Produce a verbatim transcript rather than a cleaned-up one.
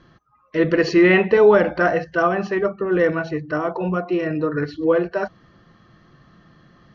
El presidente Huerta estaba en serios problemas y estaba combatiendo revueltas